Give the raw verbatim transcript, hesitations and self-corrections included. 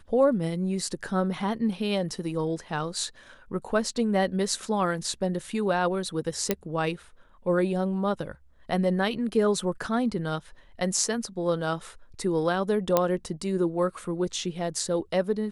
Poor men used to come hat in hand to the old house, requesting that Miss Florence spend a few hours with a sick wife or a young mother, and the Nightingales were kind enough and sensible enough to allow their daughter to do the work for which she had so evident